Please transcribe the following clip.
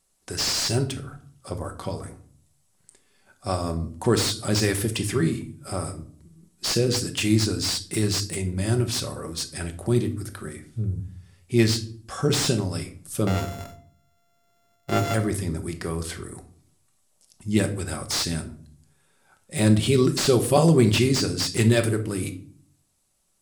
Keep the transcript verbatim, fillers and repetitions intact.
the center of our calling. Um, of course, Isaiah fifty-three uh, says that Jesus is a man of sorrows and acquainted with grief. Mm. He is personally familiar with everything that we go through, yet without sin. And he, so following Jesus inevitably